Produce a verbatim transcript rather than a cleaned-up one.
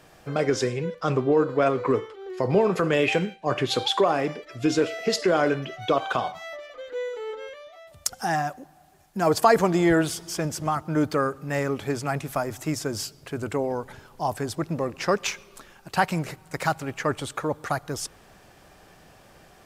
magazine and the Wordwell Group. For more information or to subscribe, visit history ireland dot com. Uh, now, it's five hundred years since Martin Luther nailed his ninety-five Theses to the door of his Wittenberg church, attacking the Catholic Church's corrupt practice